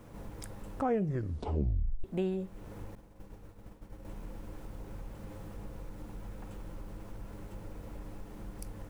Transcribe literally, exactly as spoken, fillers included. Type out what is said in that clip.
ก็ยังเห็นดี